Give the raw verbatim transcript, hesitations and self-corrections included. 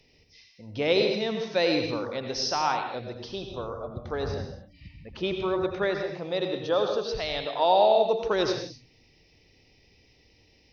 and gave him favor in the sight of the keeper of the prison. The keeper of the prison committed to Joseph's hand all the prison